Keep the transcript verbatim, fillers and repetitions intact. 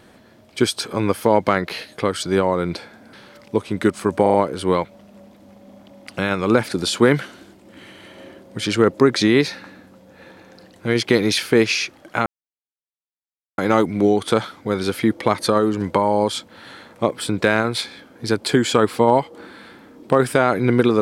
just on the far bank close to the island, looking good for a bite as well. And the left of the swim, which is where Briggsy is. Now he's getting his fish out in open water where there's a few plateaus and bars, ups and downs. He's had two so far, both out in the middle of the